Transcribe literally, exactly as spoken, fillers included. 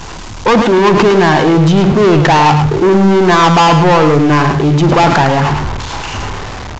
Otu nwoke na-eji ikwe ka onye na-agba bọọlụ na-ejikwa ka ya.